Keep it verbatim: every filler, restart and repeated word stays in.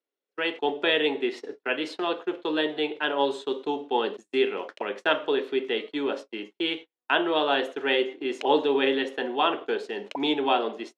Great, comparing this traditional crypto lending and also two point oh. For example, if we take U S D T, annualized rate is all the way less than one percent. Meanwhile, on this